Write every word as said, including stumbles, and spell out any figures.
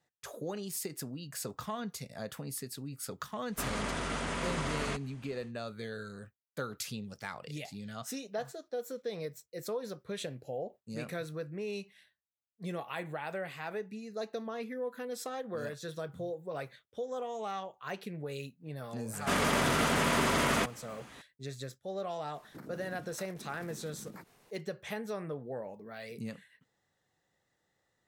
twenty-six weeks of content, uh, twenty-six weeks of content, and then you get another thirteen without it. Yeah. You know, see, that's a, that's the thing. It's it's always a push and pull yeah. because with me, you know, I'd rather have it be like the My Hero kind of side where yeah. it's just like pull like pull it all out. I can wait, you know, exactly. so just just pull it all out. But then at the same time, it's just it depends on the world, right? Yeah.